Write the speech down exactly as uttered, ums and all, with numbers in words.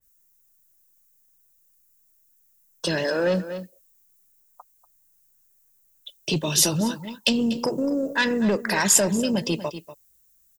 Trời ơi, thịt bò sống á, em cũng ăn được cá sống nhưng mà thịt bò